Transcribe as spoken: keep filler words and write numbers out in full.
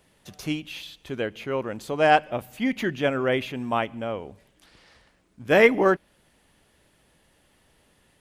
to teach to their children so that a future generation might know. They were